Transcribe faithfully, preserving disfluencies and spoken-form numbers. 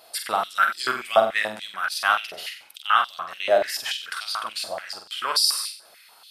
Plan sagt, irgendwann werden wir mal fertig. Aber eine realistische Betrachtungsweise plus